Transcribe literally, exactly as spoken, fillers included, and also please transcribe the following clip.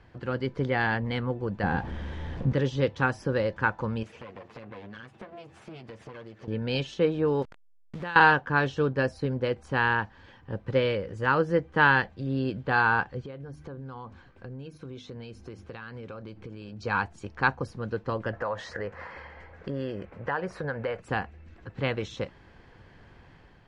Od roditelja ne mogu da drže časove kako misle da trebaju nastavnici, da se roditelji mešaju, da kažu da su im deca prezauzeta i da jednostavno nisu više na istoj strani roditelji i đaci. Kako smo do toga došli i da li su nam deca previše